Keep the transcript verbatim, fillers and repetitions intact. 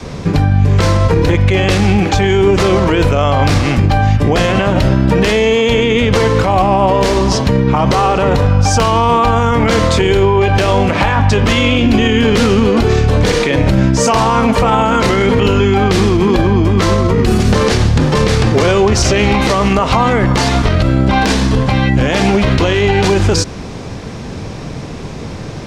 Picking to the rhythm when a neighbor calls. How about a song or two? It don't have to be new. Picking song, farmer blues. Well, we sing from the heart and we play with the